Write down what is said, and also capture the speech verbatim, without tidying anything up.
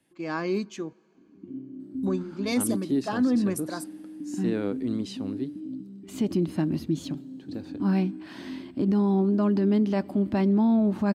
que ha hecho como Un iglesia métier sans mexicano en nuestras... sacerdoce, c'est euh, une mission de vie. C'est une fameuse mission. Tout à fait. Ouais. Et dans, dans le domaine de l'accompagnement, on voit